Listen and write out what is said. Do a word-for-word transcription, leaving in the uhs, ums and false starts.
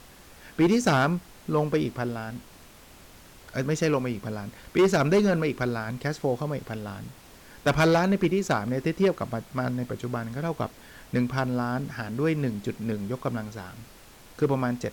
ปีที่สามลงไปอีกพันล้านเอ้ยไม่ใช่ลงมาอีกพันล้านปีที่สามได้เงินมาอีกพันล้านแคชโฟลเข้ามาอีกพันล้านแต่พันล้านในปีที่สามเนี่ยเทียบกับมาในปัจจุบันก็เท่ากับ หนึ่งพัน ล้านหารด้วย หนึ่งจุดหนึ่ง ยกกำลังสามคือประมาณเจ็ด